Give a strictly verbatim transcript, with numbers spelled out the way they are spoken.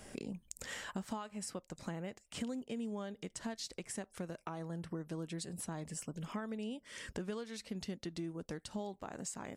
A fog has swept the planet, killing anyone it touched except for the island where villagers and scientists live in harmony. The villagers content to do what they're told by the scientists.